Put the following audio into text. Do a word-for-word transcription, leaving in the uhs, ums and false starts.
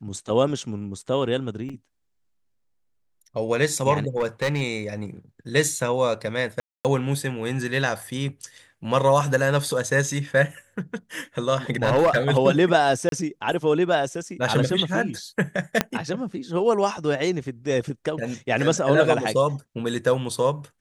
مستواه مش من مستوى ريال مدريد. هو لسه برضه، يعني هو التاني يعني، لسه هو كمان في اول موسم وينزل يلعب فيه مره واحده لقى نفسه اساسي، ف الله يا ما جدعان هو هو تعملوا. ليه بقى اساسي؟ عارف هو ليه بقى اساسي؟ ده عشان ما علشان ما فيش حد. فيش. عشان ما فيش، هو لوحده يا عيني في الد... في الكون. كان يعني كان مثلا اقول لك ألابا على حاجه. مصاب وميليتاو مصاب.